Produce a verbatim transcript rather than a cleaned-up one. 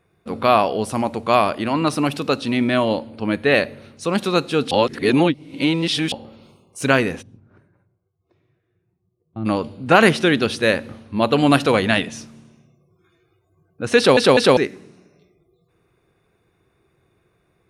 とか王様とかいろんなその人たちに目を留めて、その人たちをもう永遠に収集辛いです。あの誰一人としてまともな人がいないです。聖書聖書聖書